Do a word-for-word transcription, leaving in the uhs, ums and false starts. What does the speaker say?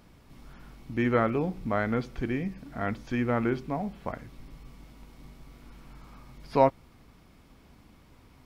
B value minus three and C value is now five. So